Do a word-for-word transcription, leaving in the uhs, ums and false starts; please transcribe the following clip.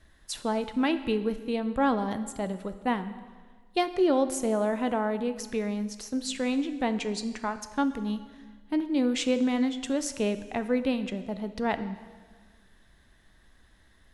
Its flight might be with the umbrella instead of with them. Yet the old sailor had already experienced some strange adventures in Trot's company, and knew she had managed to escape every danger that had threatened.